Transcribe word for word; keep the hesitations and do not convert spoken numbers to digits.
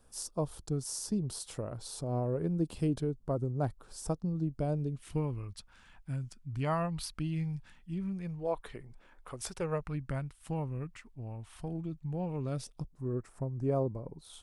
of the seamstress are indicated by the neck suddenly bending forward and the arms being, even in walking, considerably bent forward or folded more or less upward from the elbows.